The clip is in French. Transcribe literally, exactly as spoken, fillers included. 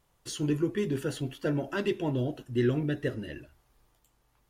Elles sont développées de façon totalement indépendante des langues maternelles.